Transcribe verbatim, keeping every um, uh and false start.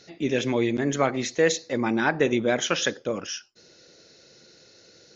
i dels moviments vaguistes emanat de diversos sectors.